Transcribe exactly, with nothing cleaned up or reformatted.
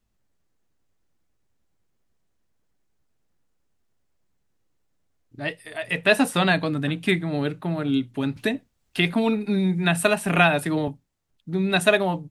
Hay- Está esa zona cuando tenéis que como ver como el puente, que es como un- una sala cerrada, así como una sala como